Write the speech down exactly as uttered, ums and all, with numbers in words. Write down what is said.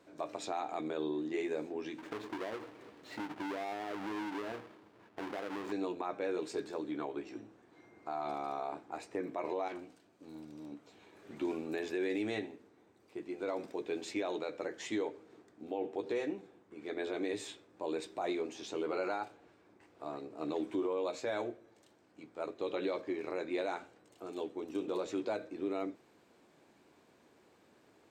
Va passar amb el Lleida Music Festival, situar Lleida encara més en el mapa del setze al dinou de juny. Estem parlant d'un esdeveniment que tindrà un potencial d'atracció molt potent i que, a més a més, per l'espai on se celebrarà, en el turó de la Seu, i per tot allò que irradiarà en el conjunt de la ciutat i donarà